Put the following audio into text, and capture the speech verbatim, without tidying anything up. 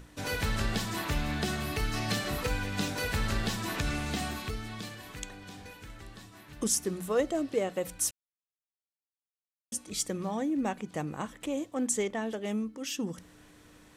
Aus dem Voida B R F zwei ist der Marie Marita Marquet und Sedalrem Bouchour.